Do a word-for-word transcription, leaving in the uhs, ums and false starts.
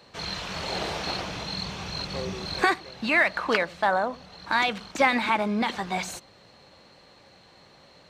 Huh, you're a queer fellow. I've done had enough of this.